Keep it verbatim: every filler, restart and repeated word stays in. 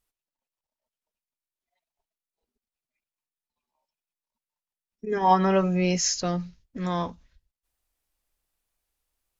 No, non l'ho visto. No.